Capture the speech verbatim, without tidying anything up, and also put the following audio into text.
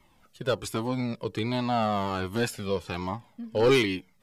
Κοίτα, πιστεύω ότι είναι ένα ευαίσθητο θέμα. Mm-hmm. Όλοι